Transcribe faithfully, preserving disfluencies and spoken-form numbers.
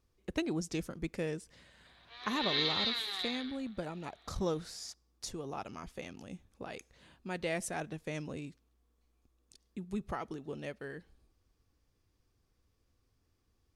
I think it was different because I have a lot of family, but I'm not close to a lot of my family. Like my dad's side of the family, we probably will never